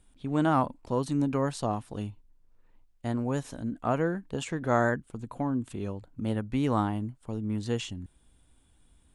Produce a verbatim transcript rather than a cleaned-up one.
He went out, closing the door softly, and with an utter disregard for the cornfield, made a beeline for the musician.